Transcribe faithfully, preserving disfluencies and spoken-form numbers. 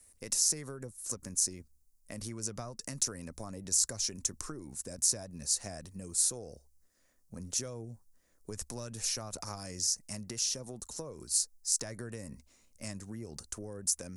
It savored of flippancy, and he was about entering upon a discussion to prove that sadness had no soul, when Joe, with bloodshot eyes and disheveled clothes, staggered in and reeled towards them.